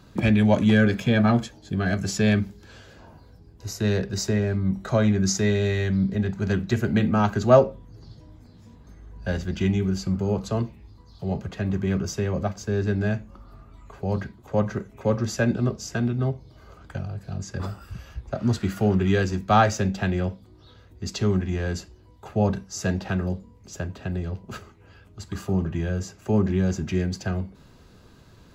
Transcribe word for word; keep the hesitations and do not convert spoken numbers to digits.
depending on what year it came out. So you might have the same, the same, the same coin in the same in it with a different mint mark as well. There's Virginia with some boats on. I won't pretend to be able to say what that says in there. Quad, quadra, quadricentennial, sentinel. I can't, I can't say that. That must be four hundred years. If bicentennial is two hundred years, quad centennial, centennial must be four hundred years. four hundred years of Jamestown.